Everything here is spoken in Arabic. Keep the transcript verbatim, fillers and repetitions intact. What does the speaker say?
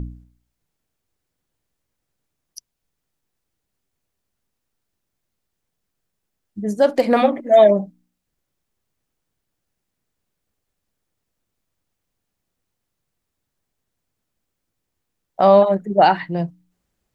بالظبط، احنا ممكن اه. اه تبقى احلى.